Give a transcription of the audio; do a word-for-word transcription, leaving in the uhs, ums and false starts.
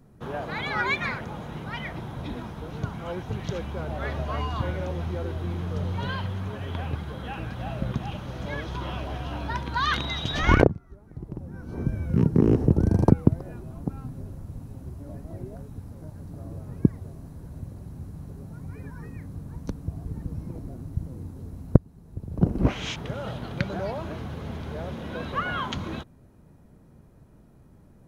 Yeah. Lighter, lighter, lighter. Oh, he's pretty good shot. I was hanging out with the other team for